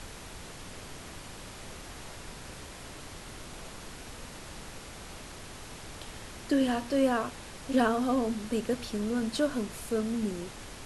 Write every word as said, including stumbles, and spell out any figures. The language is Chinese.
对呀，对呀，然后每个评论就很分离，